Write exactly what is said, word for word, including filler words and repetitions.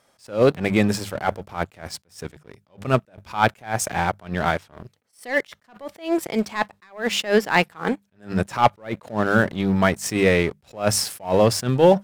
So, and again, this is for Apple Podcasts specifically. Open up the podcast app on your iPhone. Search Couple Things and tap our show's icon. And then in the top right corner, you might see a plus follow symbol.